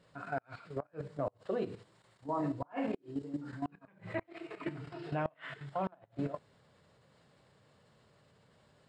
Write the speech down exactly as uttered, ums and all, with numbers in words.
Uh, no, three. One widely eaten, one. Now, all right, you know,